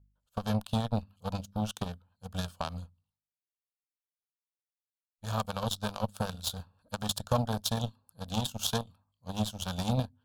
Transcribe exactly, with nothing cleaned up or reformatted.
for hvem kirken og dens budskab er blevet fremmed. Vi har vel også den opfattelse, at hvis det kom dertil, at Jesus selv og Jesus alene